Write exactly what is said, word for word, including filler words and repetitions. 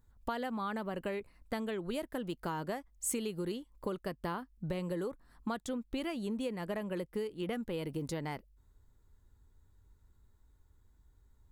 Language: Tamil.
பல மாணவர்கள் தங்கள் உயர்கல்விக்காக சிலிகுரி, கொல்கத்தா, பெங்களூர் மற்றும் பிற இந்திய நகரங்களுக்கு இடம்பெயர்கின்றனர்.